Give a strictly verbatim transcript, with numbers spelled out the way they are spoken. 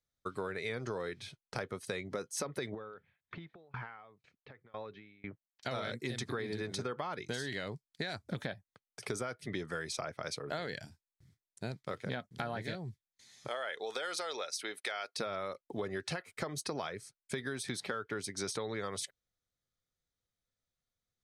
or an Android type of thing, but something where people have technology oh, uh, and, integrated and, into their bodies. There you go. Yeah. Okay. Because that can be a very sci-fi sort of thing. Oh, yeah. That, okay. Yeah, I like it. All right. Well, there's our list. We've got uh, when your tech comes to life, figures whose characters exist only on a screen.